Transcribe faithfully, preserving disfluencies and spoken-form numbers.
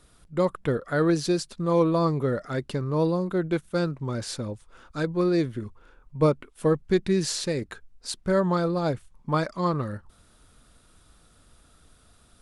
Doctor, I resist no longer. I can no longer defend myself. I believe you. But for pity's sake, spare my life, my honor.